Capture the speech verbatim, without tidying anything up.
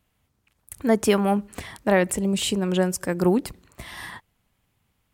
на тему «Нравится ли мужчинам женская грудь?».